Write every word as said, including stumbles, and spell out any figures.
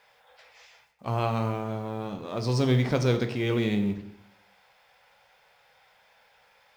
A a zo Zeme vychádzajú takí alieni.